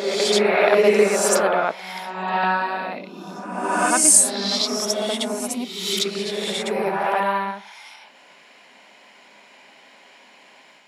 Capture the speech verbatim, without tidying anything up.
vedli sledovat. Mohla bys našim posluchačům vlastně přiblížit trošku, jak vypadá